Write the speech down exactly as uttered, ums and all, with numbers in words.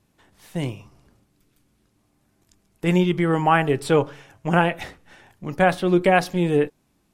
thing. They need to be reminded. So when I, when Pastor Luke asked me to